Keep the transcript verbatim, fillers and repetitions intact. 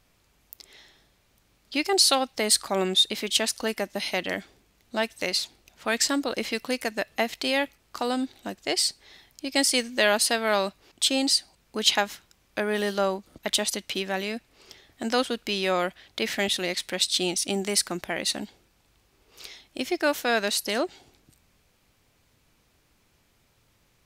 You can sort these columns if you just click at the header, like this. For example, if you click at the F D R column like this, you can see that there are several genes which have a really low adjusted p-value, and those would be your differentially expressed genes in this comparison. If you go further still,